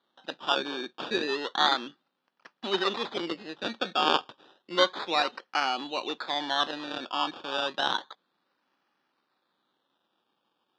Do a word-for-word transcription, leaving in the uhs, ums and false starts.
the party too. Um, it was interesting because since the back looks like um, what we call modern and on parade back,